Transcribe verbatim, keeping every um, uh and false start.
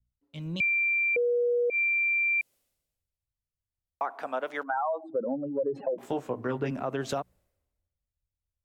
in me. Talk come out of your mouths, but only what is helpful for building others up.